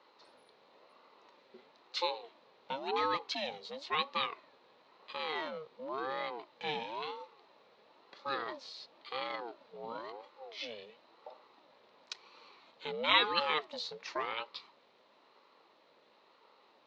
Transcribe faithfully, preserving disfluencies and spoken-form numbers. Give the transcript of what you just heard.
T. All we do with T's, it's right there. M one A plus M one G. And now we have to subtract